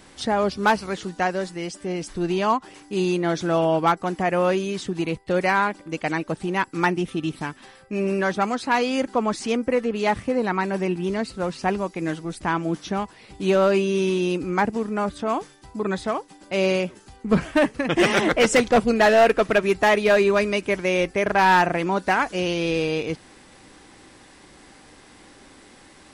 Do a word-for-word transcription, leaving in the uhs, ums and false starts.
más resultados de este estudio y nos lo va a contar hoy su directora de Canal Cocina, Mandy Ciriza. Nos vamos a ir, como siempre, de viaje de la mano del vino. Eso es algo que nos gusta mucho. Y hoy Marc Burnoso, Burnoso, eh, es el cofundador, copropietario y winemaker de Terra Remota. Eh,